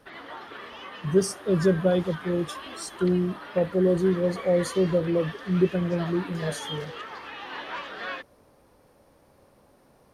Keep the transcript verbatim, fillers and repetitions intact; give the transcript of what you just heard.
This algebraic approach to topology was also developed independently in Austria.